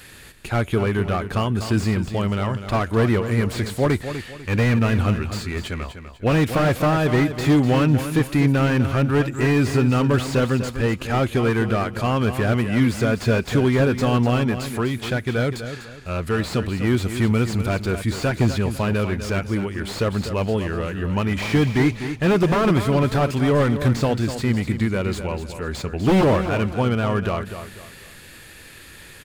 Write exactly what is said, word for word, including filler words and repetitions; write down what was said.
Calculator dot com, this is the Employment Hour. Talk Radio, A M six forty and A M nine hundred C H M L. one eight five five, eight two one, five nine zero zero is the number, severance pay calculator dot com. If you haven't used that uh, tool yet, it's online, it's free, check it out. Uh, very simple to use, a few minutes, in fact a few seconds, you'll find out exactly what your severance level, your uh, your money should be. And at the bottom, if you want to talk to Lior and consult his team, you can do that as well. It's very simple. Lior at employment hour dot com.